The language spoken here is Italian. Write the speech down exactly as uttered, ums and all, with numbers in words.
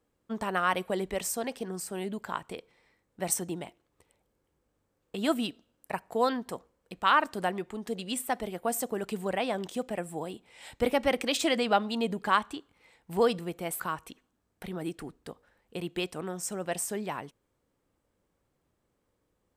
allontanare quelle persone che non sono educate verso di me. E io vi racconto e parto dal mio punto di vista perché questo è quello che vorrei anch'io per voi, perché per crescere dei bambini educati voi dovete essere educati prima di tutto, e ripeto, non solo verso gli altri.